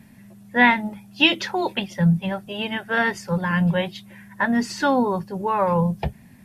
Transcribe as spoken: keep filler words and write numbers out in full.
Then you taught me something of the universal language and the soul of the world.